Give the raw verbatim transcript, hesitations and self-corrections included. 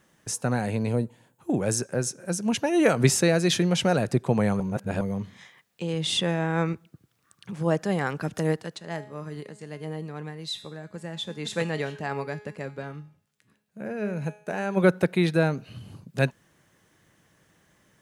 kezdtem elhinni, hogy hú, ez, ez, ez most már egy olyan visszajelzés, hogy most már lehet, hogy komolyan lehet magam. És uh, volt olyan, kaptál őt a családból, hogy azért legyen egy normális foglalkozásod is, vagy nagyon támogattak ebben? Hát támogattak is, de... de